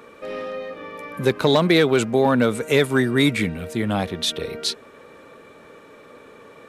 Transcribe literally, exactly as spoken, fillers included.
The Columbia was born of every region of the United States.